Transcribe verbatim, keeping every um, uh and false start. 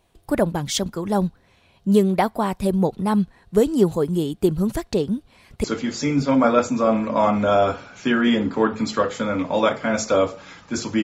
của đồng bằng sông Cửu Long. Nhưng đã qua thêm một năm với nhiều hội nghị tìm hướng phát triển. Thì... So if you've seen some of my lessons on on uh, theory and chord construction and all that kind of stuff, this will be